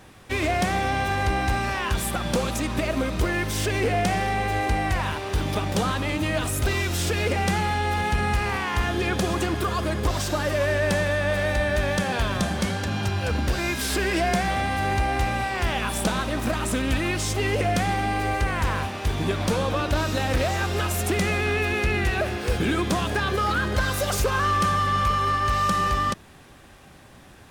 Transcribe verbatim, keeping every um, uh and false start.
С тобой теперь мы бывшие, во пламени остывшие, не будем трогать прошлое. Бывшие, оставим фразы лишние, нет повода для ревности, любовь давно от нас ушла.